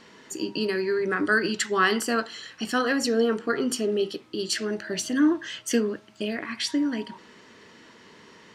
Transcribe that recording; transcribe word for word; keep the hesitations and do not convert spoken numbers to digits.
you know, you remember each one. So I felt it was really important to make each one personal. So they're actually like